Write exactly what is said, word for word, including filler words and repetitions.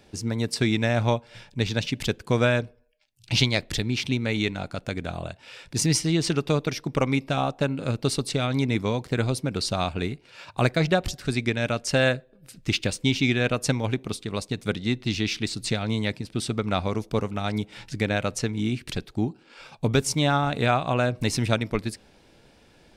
jsme něco jiného než naši předkové, že nějak přemýšlíme jinak a tak dále. Myslím si, že se do toho trošku promítá ten, to sociální nivo, kterého jsme dosáhli, ale každá předchozí generace, ty šťastnější generace mohly prostě vlastně tvrdit, že šli sociálně nějakým způsobem nahoru v porovnání s generacemi jejich předků. Obecně já, já ale nejsem žádný politický